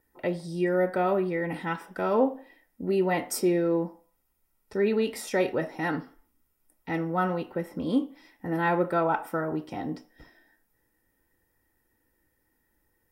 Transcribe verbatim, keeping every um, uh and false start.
a year ago, a year and a half ago, we went to three weeks straight with him and one week with me. And then I would go up for a weekend.